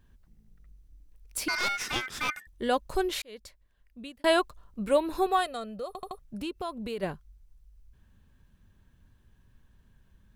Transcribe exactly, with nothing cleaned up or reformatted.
লক্ষণ শেঠ, বিধায়ক ব্রহ্মময় নন্দ, দীপক বেরা।